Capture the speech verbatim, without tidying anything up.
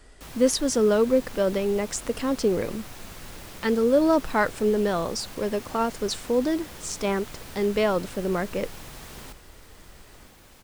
This was a low brick building next the counting room, and a little apart from the mills, where the cloth was folded, stamped, and baled for the market.